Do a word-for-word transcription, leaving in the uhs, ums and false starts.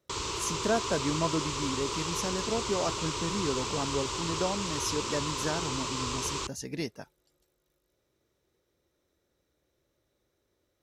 Si tratta di un modo di dire che risale proprio a quel periodo quando alcune donne si organizzarono in una setta segreta.